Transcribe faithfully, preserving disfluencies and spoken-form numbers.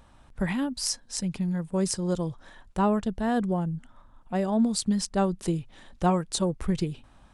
Perhaps, sinking her voice a little, thou'rt a bad one. I almost misdoubt thee, thou'rt so pretty.